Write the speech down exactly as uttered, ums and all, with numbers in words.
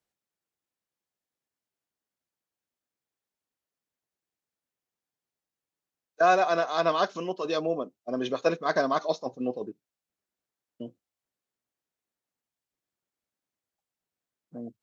لا لا، انا انا معاك في النقطه دي عموما، انا مش بختلف معاك، انا معاك اصلا في النقطه دي. م- م-